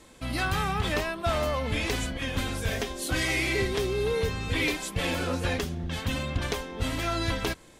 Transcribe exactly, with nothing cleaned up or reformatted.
Young and old. Beach music. Sweet beach music.